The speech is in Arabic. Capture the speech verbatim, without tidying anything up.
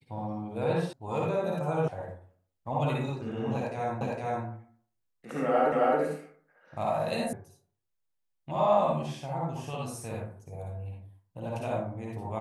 هو مبيبقاش وغير كده انت عارف حاجة، هما اللي بيقولوا لك يعني لك يعني عارف عارف. آه انت ما مش حابب الشغل الثابت يعني. قال لك لا من بيته